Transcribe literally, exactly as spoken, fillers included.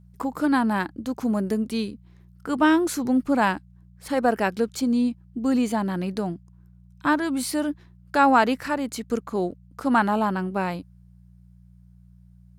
खौ खोनाना दुखु मोनदों दि गोबां सुबुंफोरा साइबार गाग्लोबथिनि बोलि जानानै दं आरो बिसोर गावारि खारिथिफोरखौ खोमाना लानांबाय।